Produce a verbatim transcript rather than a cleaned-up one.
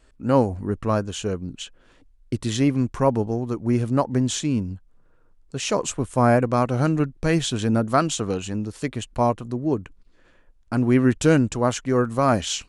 "No," replied the servants. "It is even probable that we have not been seen. The shots were fired about a hundred paces in advance of us in the thickest part of the wood, and we returned to ask your advice."